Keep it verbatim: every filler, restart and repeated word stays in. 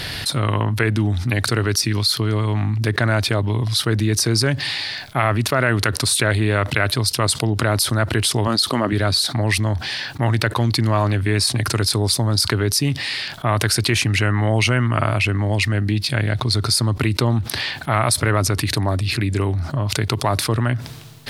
vedú niektoré veci vo svojom dekanáte alebo vo svojej diecéze a vytvárajú takto vzťahy a priateľstva a spoluprácu naprieč Slovenskom, aby raz možno mohli tak kontinuálne viesť niektoré celoslovenské veci. A tak sa teším, že môžem a že môžeme byť aj ako zet ká es em pri tom a sprevádzať týchto mladých lídrov v tejto platforme.